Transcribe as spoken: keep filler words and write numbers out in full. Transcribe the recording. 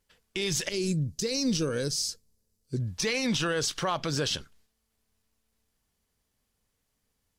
is a dangerous, dangerous proposition.